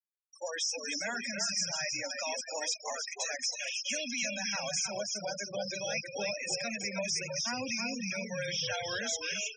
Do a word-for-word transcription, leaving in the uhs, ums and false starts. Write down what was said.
So the American Society of Golf Course Architects, he'll be in the house. So what's the weather going to be like? Well, it's going to be mostly cloudy, numerous showers.